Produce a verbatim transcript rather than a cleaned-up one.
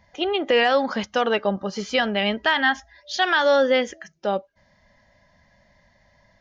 Tiene integrado un gestor de composición de ventanas llamado Desktop.